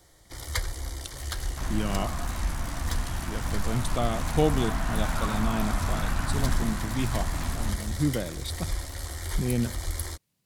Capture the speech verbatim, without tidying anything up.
Ja, ja tämä Hogle ajattelee näin, että silloin kun viha on hyveellistä, niin